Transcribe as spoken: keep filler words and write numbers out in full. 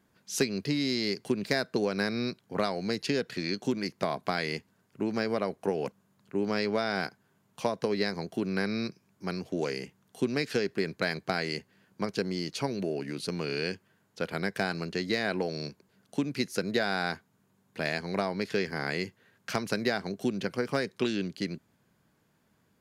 สิ่งที่คุณแก้ตัวนั้นเราไม่เชื่อถือคุณอีกต่อไปรู้ไหมว่าเราโกรธรู้ไหมว่าข้อโต้แย้งของคุณนั้นมันห่วยคุณไม่เคยเปลี่ยนแปลงไปมักจะมีช่องโหว่อยู่เสมอสถานการณ์มันจะแย่ลงคุณผิดสัญญาแผลของเราไม่เคยหายคำสัญญาของคุณจะค่อยๆกลืนกิน